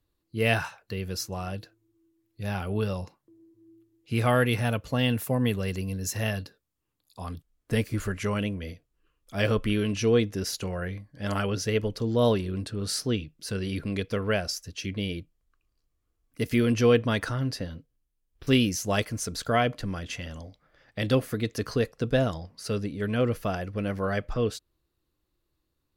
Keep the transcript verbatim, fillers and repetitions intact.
Yeah, Davis lied. Yeah, I will. He already had a plan formulating in his head. On Thank you for joining me. I hope you enjoyed this story, and I was able to lull you into a sleep so that you can get the rest that you need. If you enjoyed my content, please like and subscribe to my channel, and don't forget to click the bell so that you're notified whenever I post.